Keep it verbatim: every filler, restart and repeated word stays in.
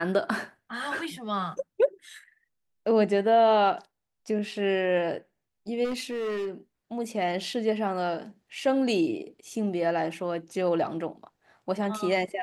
男的。啊？为什么？我觉得就是因为是目前世界上的生理性别来说只有两种嘛，我想体验一下